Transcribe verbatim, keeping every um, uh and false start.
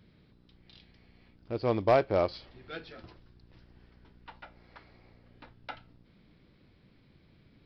That's on the bypass. You betcha.